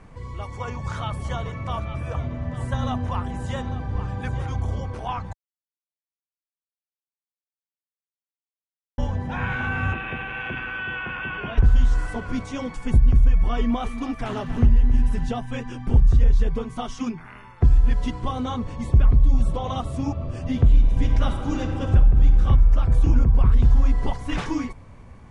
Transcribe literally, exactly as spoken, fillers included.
La voyoucratie à l'état pur, c'est à la parisienne, les plus gros bras. Sans pitié, on te fait sniffer Brahim Asloum, car la brûlée, c'est déjà fait pour Tiège et donne sa choune. Les petites panames, ils se perdent tous dans la soupe. Ils quittent vite la school et préfèrent big rap, klaxou. Le parico, il porte ses couilles.